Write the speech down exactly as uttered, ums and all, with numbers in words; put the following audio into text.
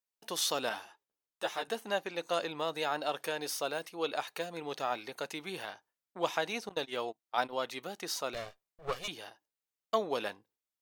الصلاة. تحدثنا في اللقاء الماضي عن أركان الصلاة والأحكام المتعلقة بها، وحديثنا اليوم عن واجبات الصلاة، وهي: أولا،